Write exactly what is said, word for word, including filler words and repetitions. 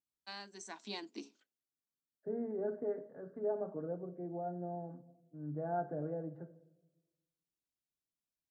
más desafiante. Sí, es que, es que ya me acordé porque igual no, ya te había dicho